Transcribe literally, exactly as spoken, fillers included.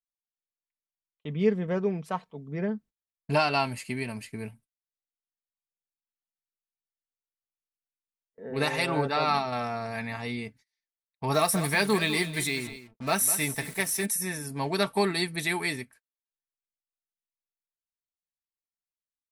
كبير فيفادو مساحته كبيرة. لا لا، مش كبيرة مش كبيرة. وده حلو، آه وده طب. يعني هي هو ده اصلا فيفادو للاف بي جي، بس انت كده كده السينثيسيز موجودة لكل اف بي جي وايزك.